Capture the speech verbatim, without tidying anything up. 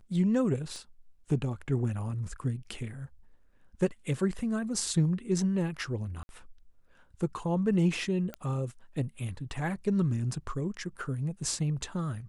You notice, the doctor went on with great care, that everything I've assumed is natural enough. The combination of an ant attack and the man's approach occurring at the same time.